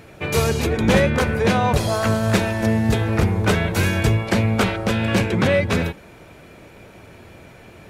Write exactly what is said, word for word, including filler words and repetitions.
But it made me feel fine. It made me